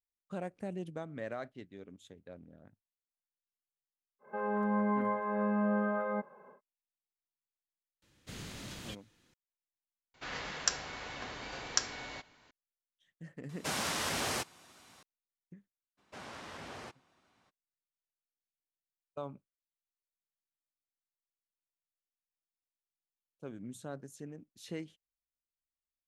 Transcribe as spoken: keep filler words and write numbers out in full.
Karakterleri ben merak ediyorum şeyden ya. Hı, tamam. Tamam. Tabii müsaade senin şey